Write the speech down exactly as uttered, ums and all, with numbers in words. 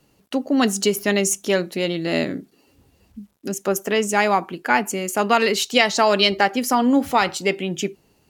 Tu cum îți gestionezi cheltuielile? Îți păstrezi, ai o aplicație sau doar știi așa orientativ sau nu faci de principiu